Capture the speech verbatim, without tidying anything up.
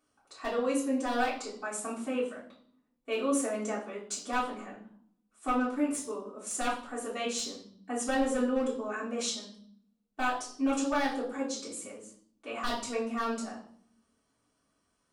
had always been directed by some favourite, they also endeavoured to govern him from a principle of self-preservation as well as a laudable ambition, but not aware of the prejudices they had to encounter.